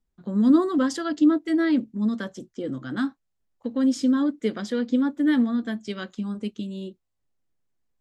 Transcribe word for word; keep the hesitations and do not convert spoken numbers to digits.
こう物の場所が決まってないものたちっていうのかな。ここにしまうっていう場所が決まってないものたちは基本的に